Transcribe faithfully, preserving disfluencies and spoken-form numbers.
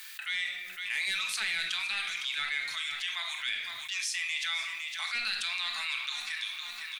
တွင်နိုင်ငံလုံးဆိုင်ရာကျောင်းသားလူညီလာခံခေါ်ယူကျင်းပဖို့အတွက်ပြင်ဆင်နေကြောင်းဘာကသာကျောင်းသားကောင်းတို့